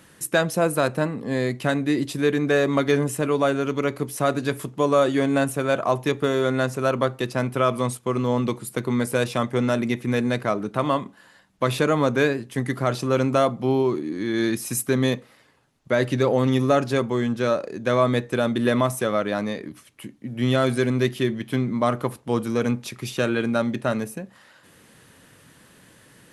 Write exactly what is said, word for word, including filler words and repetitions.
İstemsel zaten e, kendi içlerinde magazinsel olayları bırakıp sadece futbola yönlenseler, altyapıya yönlenseler, bak geçen Trabzonspor'un o on dokuz takım mesela Şampiyonlar Ligi finaline kaldı. Tamam, başaramadı çünkü karşılarında bu e, sistemi belki de on yıllarca boyunca devam ettiren bir Lemasya var. Yani f- dünya üzerindeki bütün marka futbolcuların çıkış yerlerinden bir tanesi.